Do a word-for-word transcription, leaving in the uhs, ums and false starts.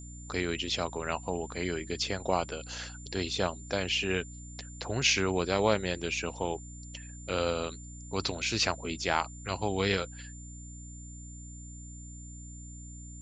可以有一只小狗，然后我可以有一个牵挂的对象。但是同时我在外面的时候，呃，我总是想回家，然后我也